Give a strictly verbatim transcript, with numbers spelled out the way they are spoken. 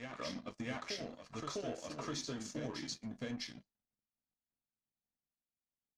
of the action, the core of Christoph Fleury's invention.